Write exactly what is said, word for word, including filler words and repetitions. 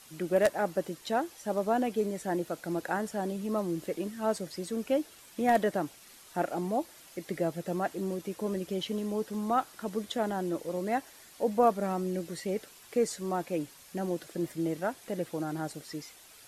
Dugara dhaabbatichaa sababa nageenya isaaniif akka maqaan isaanii himamuun fedhin haasofsiisuun keenya ni yaadatama. Har'a immoo itti gaafatamaa dhimmoota kominikeeshinii mootummaa kan bulchaa naannoo Oromiyaa obbo Abrahaam Nuguseetu keessummaa keenya namoota Finfinneerraa telefoonaan haasofsiise.